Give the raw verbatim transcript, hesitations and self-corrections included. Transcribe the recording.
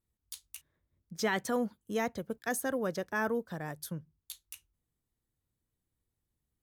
Jatau ya tafi ƙasar waje ƙaro karatu